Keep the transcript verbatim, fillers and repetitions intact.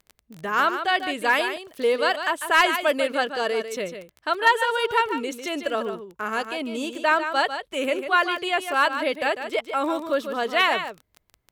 दाम तँ design, flavour आ साइज पर निर्भर करैत छै। हमरा सभ ओहिठाम निश्चिन्त रहू, अहाँकेँ नीक दाम पर तेहन क्वालिटी आ स्वाद भेटत जे अहूँ खुश भऽ जायब।